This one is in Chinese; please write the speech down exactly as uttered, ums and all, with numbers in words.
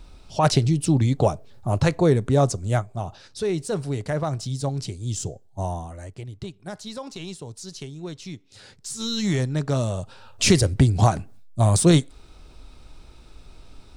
花钱去住旅馆啊，太贵了不要怎么样啊，所以政府也开放集中检疫所啊，来给你订。那集中检疫所之前因为去支援那个确诊病患啊，所以